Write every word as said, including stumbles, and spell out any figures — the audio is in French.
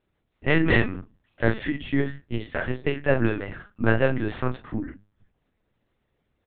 Elle-même, ta future et sa respectable mère, Madame de Sainte-Poule.